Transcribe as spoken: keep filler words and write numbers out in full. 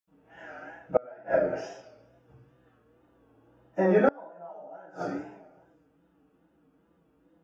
But I noticed. And you know, in all honesty,